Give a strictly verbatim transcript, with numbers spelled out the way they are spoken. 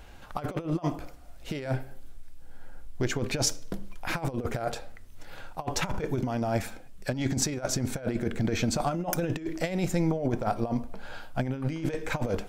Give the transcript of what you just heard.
I've got a lump here which we'll just have a look at. I'll tap it with my knife and you can see that's in fairly good condition. So I'm not going to do anything more with that lump. I'm going to leave it covered.